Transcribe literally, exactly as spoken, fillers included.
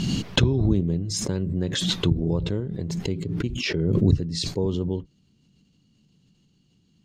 Two women stand next to water and take a picture with a disposable